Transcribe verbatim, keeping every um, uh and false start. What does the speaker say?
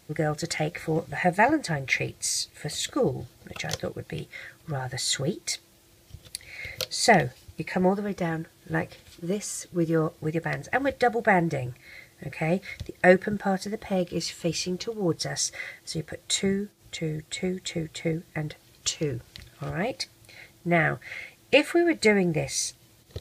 girl to take for her Valentine treats for school, which I thought would be rather sweet. So you come all the way down like this with your with your bands, and we're double banding. Okay, the open part of the peg is facing towards us, so you put two, two, two, two, two, and two. All right. Now, if we were doing this